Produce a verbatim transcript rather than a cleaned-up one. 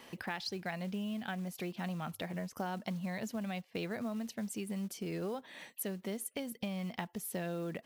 Crashly Grenadine on Mystery County Monster Hunters Club, and here is one of my favorite moments from season two. So this is in episode